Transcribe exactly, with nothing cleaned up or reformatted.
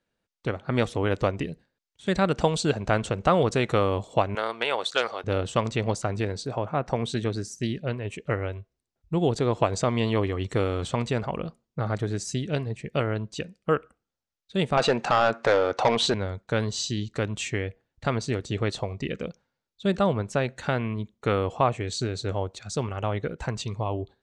对吧？它没有所谓的断点，所以它的通式很单纯。当我这个环呢没有任何的双键或三键的时候，它的通式就是 C N H 二 N。如果我这个环上面又有一个双键好了，那它就是 C N H 二 N 减二。所以你发现它的通式呢跟吸跟缺它们是有机会重叠的。所以当我们在看一个化学式的时候，假设我们拿到一个碳氢化物，